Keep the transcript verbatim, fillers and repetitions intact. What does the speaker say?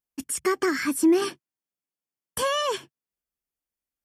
打ち方はじめ。てー。